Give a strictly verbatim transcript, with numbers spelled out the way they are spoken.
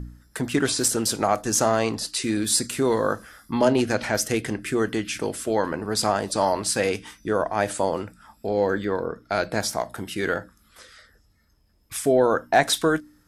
computer systems are not designed to secure money that has taken pure digital form and resides on, say, your iPhone or your uh, desktop computer. For experts